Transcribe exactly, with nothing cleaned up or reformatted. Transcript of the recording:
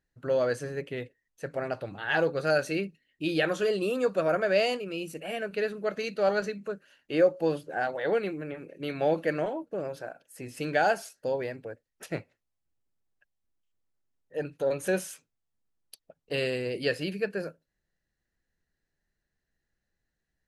ejemplo, a veces de que se ponen a tomar o cosas así, y ya no soy el niño, pues ahora me ven y me dicen: "Eh, ¿no quieres un cuartito?", o algo así, pues, y yo, pues, a huevo, ni ni ni modo que no, pues, o sea, si sin gas, todo bien, pues. Entonces, eh, y así, fíjate.